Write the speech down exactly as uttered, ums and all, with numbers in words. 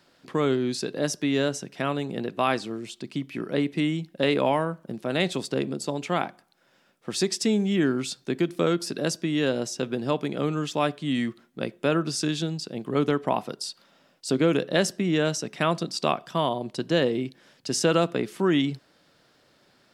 Pros at S B S Accounting and Advisors to keep your A P, A R, and financial statements on track. For sixteen years, the good folks at S B S have been helping owners like you make better decisions and grow their profits. So go to S B S accountants dot com today to set up a free